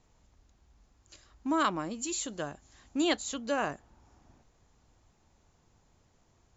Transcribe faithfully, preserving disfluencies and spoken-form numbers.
мама иди сюда нет сюда